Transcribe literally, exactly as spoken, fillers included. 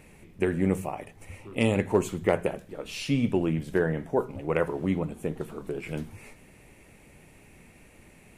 they're unified. And, of course, we've got that, you know, she believes very importantly, whatever we want to think of her vision.